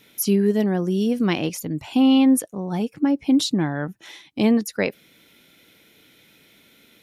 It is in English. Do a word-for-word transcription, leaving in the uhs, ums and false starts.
soothe and relieve my aches and pains like my pinched nerve. And it's great